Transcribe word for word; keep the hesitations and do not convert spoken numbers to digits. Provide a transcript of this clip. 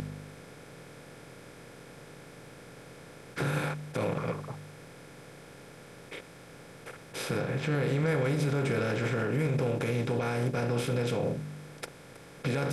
懂了。是的，就是因为我一直都觉得，就是运动给你多巴胺，一般都是那种比较